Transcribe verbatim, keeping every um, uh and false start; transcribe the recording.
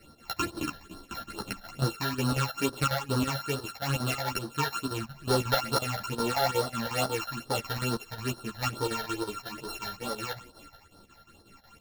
And so the master cannot, the master is coming out of history, goes back down to the water, and the water keeps like a new position, one way or the other,